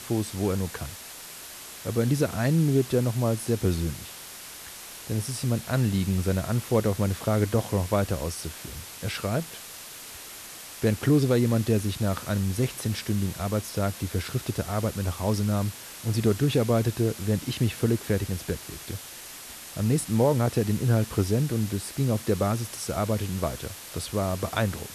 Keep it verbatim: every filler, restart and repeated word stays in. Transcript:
Infos, wo er nur kann. Aber in dieser einen wird er nochmals sehr persönlich. Denn es ist ihm ein Anliegen, seine Antwort auf meine Frage doch noch weiter auszuführen. Er schreibt: Bernd Klose war jemand, der sich nach einem sechzehnstündigen Arbeitstag die verschriftete Arbeit mit nach Hause nahm und sie dort durcharbeitete, während ich mich völlig fertig ins Bett legte. Am nächsten Morgen hatte er den Inhalt präsent und es ging auf der Basis des Erarbeiteten weiter. Das war beeindruckend.